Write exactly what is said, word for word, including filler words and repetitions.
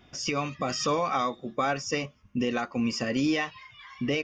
Pasó a ocuparse de la comisaría de